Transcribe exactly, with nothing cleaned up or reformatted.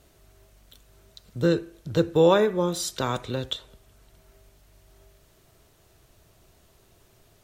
The, the boy was startled.